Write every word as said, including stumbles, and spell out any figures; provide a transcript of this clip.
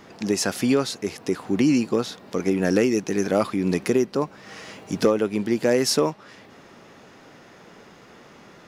desafíos este, jurídicos, porque hay una ley de teletrabajo y un decreto, y todo lo que implica eso.